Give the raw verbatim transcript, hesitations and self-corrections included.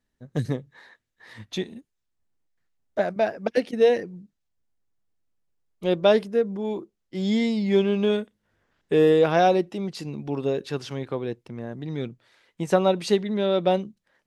Çü- be- be- belki de e, belki de bu iyi yönünü e, hayal ettiğim için burada çalışmayı kabul ettim yani. Bilmiyorum. İnsanlar bir şey bilmiyor ve ben